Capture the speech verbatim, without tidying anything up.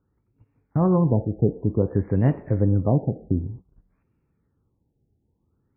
How long does it take to go to Sonnet Avenue by taxi?